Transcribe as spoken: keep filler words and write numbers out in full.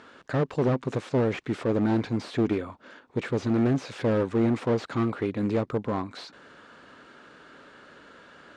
The car pulled up with a flourish before the Manton studio, which was an immense affair of reinforced concrete in the upper Bronx.